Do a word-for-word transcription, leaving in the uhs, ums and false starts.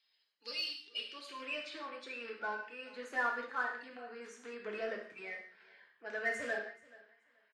वही, एक तो स्टोरी अच्छी होनी चाहिए, बाकी जैसे आमिर खान की मूवीज भी बढ़िया लगती है, मतलब ऐसे लग